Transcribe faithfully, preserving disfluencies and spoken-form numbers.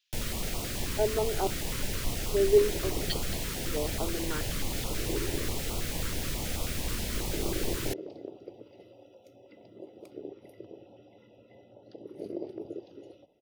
among us the range of people on the map.